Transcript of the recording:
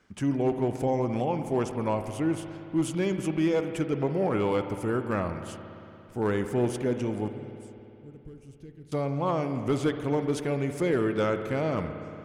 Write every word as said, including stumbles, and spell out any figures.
Two local fallen law enforcement officers whose names will be added to the memorial at the fairgrounds. For a full schedule of events or to purchase tickets online, visit columbus county fair dot com.